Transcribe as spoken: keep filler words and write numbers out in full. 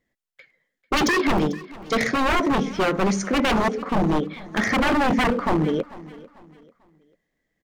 Wedi hynny, dechreuodd weithio fel ysgrifennydd cwmni a chyfarwyddwr cwmni.